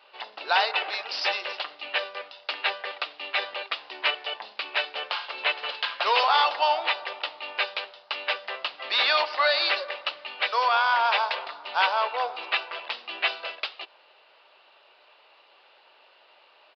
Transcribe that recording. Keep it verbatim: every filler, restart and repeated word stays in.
light we'll see. No, I won't be afraid. No, I, I won't.